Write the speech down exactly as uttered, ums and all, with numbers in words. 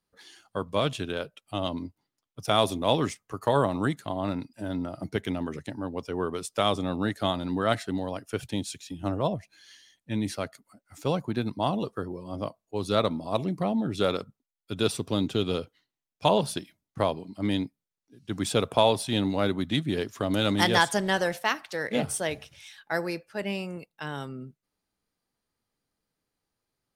our budget at um, a thousand dollars per car on recon, and and uh, I'm picking numbers. I can't remember what they were, but it's thousand on recon, and we're actually more like fifteen, sixteen hundred dollars. And he's like, I feel like we didn't model it very well. I thought, well, is that a modeling problem, or is that a, a discipline to the policy problem? I mean, did we set a policy, and why did we deviate from it? I mean, and yes. that's another factor. Yeah. It's like, are we putting, um,